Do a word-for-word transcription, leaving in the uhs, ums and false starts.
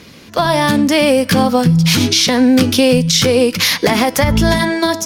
Ajándéka vagy, semmi kétség, lehetetlen nagy